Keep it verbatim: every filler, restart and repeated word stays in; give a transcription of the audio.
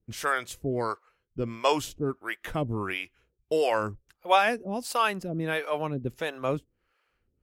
insurance for the Mostert recovery, or well, all signs. I mean, I, I want to defend most